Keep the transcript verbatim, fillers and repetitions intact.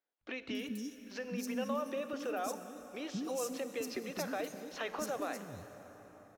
प्रीति, जोंनि बिनानावा बे बोसोराव मिस वर्ल्ड चेम्पियनशिपनि थाखाय सायख'जाबाय।